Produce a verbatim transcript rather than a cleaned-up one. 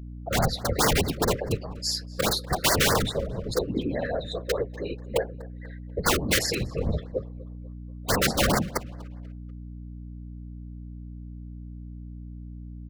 seperti yang dikira di Kons, terus katanya soal zombinya, soal politik dan itu masih itu menurutku.